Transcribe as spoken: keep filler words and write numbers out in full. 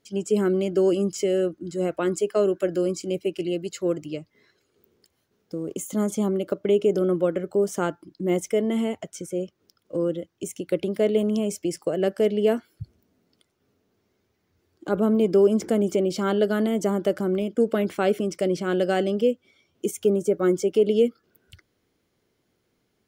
नीचे हमने दो इंच जो है पांचे का और ऊपर दो इंच नेफे के लिए भी छोड़ दिया। तो इस तरह से हमने कपड़े के दोनों बॉर्डर को साथ मैच करना है अच्छे से और इसकी कटिंग कर लेनी है। इस पीस को अलग कर लिया। अब हमने दो इंच का नीचे निशान लगाना है, जहाँ तक हमने टू पॉइंट फाइव इंच का निशान लगा लेंगे इसके नीचे पांचे के लिए।